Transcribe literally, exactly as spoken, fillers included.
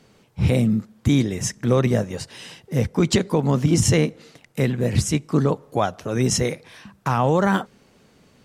Gentiles, gloria a Dios. Escuche cómo dice el versículo cuatro. Dice, ahora